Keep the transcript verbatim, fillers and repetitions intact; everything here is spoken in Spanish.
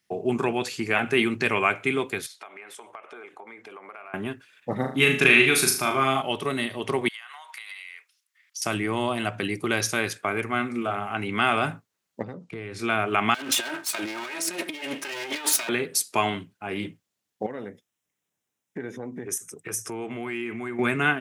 un robot gigante y un pterodáctilo, que es- también son parte del cómic del Hombre Araña. Ajá. Y entre ellos estaba otro, ene- otro villano que salió en la película esta de Spider-Man, la animada, Ajá. que es la, la Mancha, salió ese, y entre ellos sale Spawn ahí. Órale, interesante. Est- estuvo muy, muy buena.